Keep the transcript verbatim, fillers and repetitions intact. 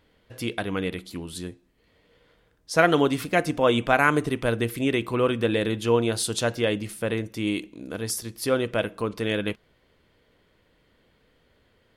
a rimanere chiusi. Saranno modificati poi i parametri per definire i colori delle regioni associati ai differenti restrizioni per contenere le